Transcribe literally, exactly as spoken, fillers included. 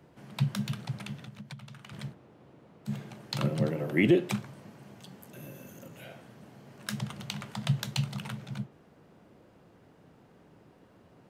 And we're going to read it.